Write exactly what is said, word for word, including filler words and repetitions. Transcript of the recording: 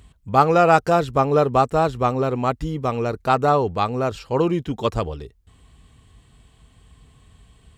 বাংলার আকাশ, বাংলার বাতাস, বাংলার মাটি, বাংলার কাদা ও বাংলার ষড়ঋতু কথা বলে।